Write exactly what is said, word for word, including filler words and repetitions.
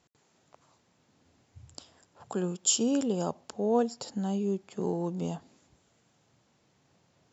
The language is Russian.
включи леопольд на ютубе